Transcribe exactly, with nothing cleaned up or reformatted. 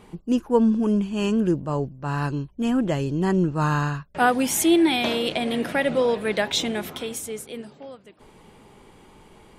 มีความหุนแฮงหรือเบาบางแนวใดนั่นว่า uh, we've seen a an incredible reduction of cases in the whole of the